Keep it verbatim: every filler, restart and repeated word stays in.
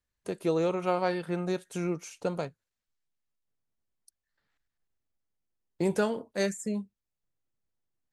aquele euro já vai render-te juros também. Então é assim.